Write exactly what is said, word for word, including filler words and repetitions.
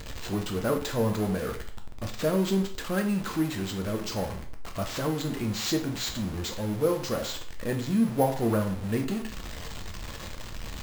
for it's without talent or merit. A thousand tiny creatures without charm, a thousand insipid steers are well dressed, and you'd walk around naked?